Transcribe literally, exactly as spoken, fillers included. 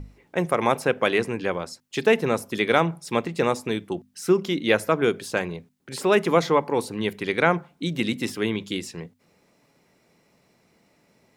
а информация полезна для вас. Читайте нас в Telegram, смотрите нас на YouTube. Ссылки я оставлю в описании. Присылайте ваши вопросы мне в Telegram и делитесь своими кейсами.